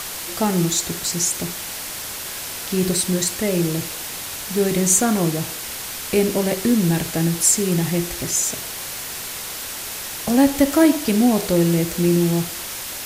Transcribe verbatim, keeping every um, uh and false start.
kannustuksesta. Kiitos myös teille, joiden sanoja en ole ymmärtänyt siinä hetkessä. Olette kaikki muotoilleet minua